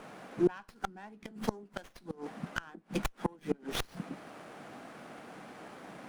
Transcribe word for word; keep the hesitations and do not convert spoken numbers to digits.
Latin American Film Festival and exposures.